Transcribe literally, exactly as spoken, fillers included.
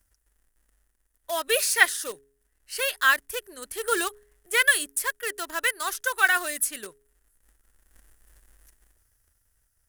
অবিশ্বাস্য! সেই আর্থিক নথিগুলো যেন ইচ্ছাকৃতভাবে নষ্ট করা হয়েছিল!